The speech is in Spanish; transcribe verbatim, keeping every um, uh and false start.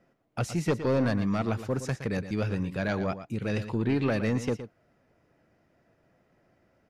Así se pueden animar las fuerzas creativas de Nicaragua y redescubrir la herencia